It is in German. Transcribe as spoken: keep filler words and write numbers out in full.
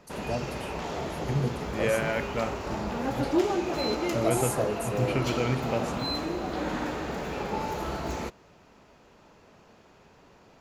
Ja, ja, klar. Dann wird das halt auf dem Schiff wird aber nicht passen.